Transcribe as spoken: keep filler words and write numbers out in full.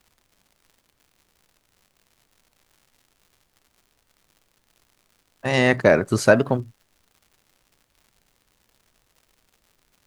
É, cara, tu sabe como.